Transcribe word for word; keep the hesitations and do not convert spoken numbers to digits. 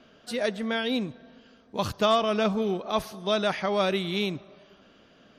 أجمعين، واختار له أفضل حواريين